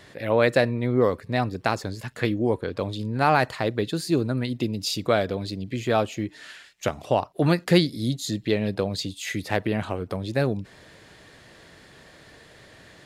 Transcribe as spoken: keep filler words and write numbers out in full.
L A 在 New York 那样子大城市它可以 work 的东西，你拿来台北就是有那么一点点奇怪的东西，你必须要去转化。我们可以移植别人的东西，取材别人好的东西，但是我们